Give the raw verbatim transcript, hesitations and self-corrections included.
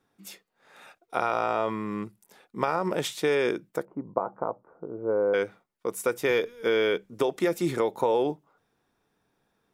A mám ešte taký backup, že v podstate do piatich rokov